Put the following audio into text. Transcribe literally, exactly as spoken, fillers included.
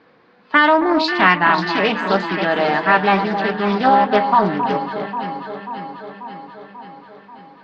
فراموش کردم چه احساسی داره قبل از اینکه دنیا به پا میفته.